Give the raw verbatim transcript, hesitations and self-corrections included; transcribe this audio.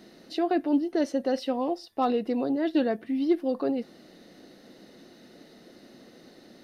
répondit à cette assurance par les témoignages de la plus vive reconnaissance.